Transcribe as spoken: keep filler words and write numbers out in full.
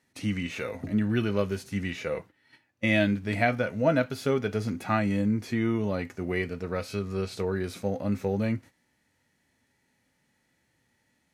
T V show, and you really love this T V show, and they have that one episode that doesn't tie into like the way that the rest of the story is full unfolding.